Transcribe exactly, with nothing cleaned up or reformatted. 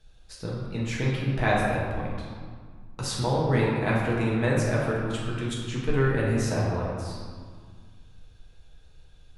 In shrinking past that point, a small ring after the immense effort which produced Jupiter and his satellites.